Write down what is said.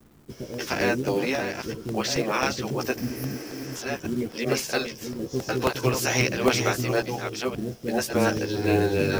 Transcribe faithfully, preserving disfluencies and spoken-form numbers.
الدورية والشيء معاش هو ثلاثة لمسألة البروتوكول الصحي الواجب اعتماده بجودة بالنسبة